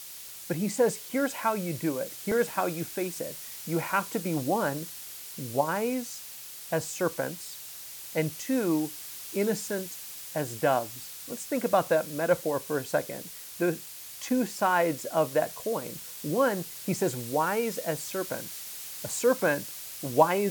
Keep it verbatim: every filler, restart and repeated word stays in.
But he says, here's how you do it. Here's how you face it. You have to be, one, wise as serpents, and two, innocent as doves. Let's think about that metaphor for a second. The two sides of that coin. One, he says, wise as serpents. A serpent, wise